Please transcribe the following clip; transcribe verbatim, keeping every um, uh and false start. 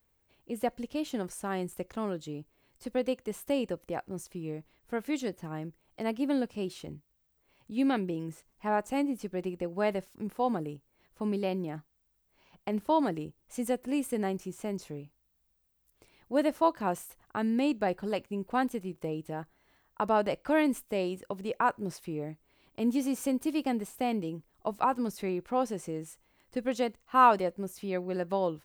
is the application of science technology to predict the state of the atmosphere for a future time and a given location. Human beings have attempted to predict the weather informally for millennia, and formally since at least the nineteenth century. Weather forecasts are made by collecting quantitative data about the current state of the atmosphere and uses scientific understanding of atmospheric processes to project how the atmosphere will evolve.